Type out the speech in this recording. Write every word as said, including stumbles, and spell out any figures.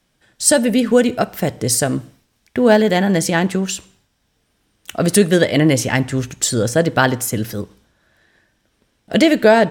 så vil vi hurtigt opfatte det som, du er lidt ananas i egen juice. Og hvis du ikke ved, hvad ananas i egen juice betyder, så er det bare lidt selvfed. Og det vil gøre, at